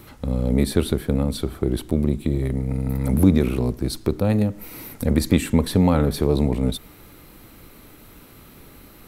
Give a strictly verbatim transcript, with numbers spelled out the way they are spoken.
Министерство финансов республики выдержало это испытание, обеспечив максимальную всевозможность